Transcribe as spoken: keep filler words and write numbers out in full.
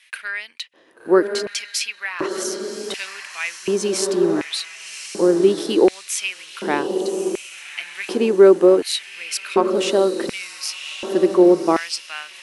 current, worked tipsy rafts towed by wheezy steamers or leaky old sailing craft, and rickety rowboats raised cockleshell canoes for the gold bars above.